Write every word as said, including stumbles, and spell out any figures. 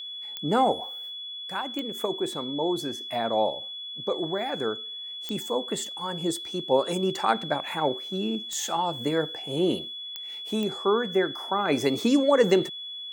No, God didn't focus on Moses at all, but rather he focused on his people, and he talked about how he saw their pain. He heard their cries, and he wanted them to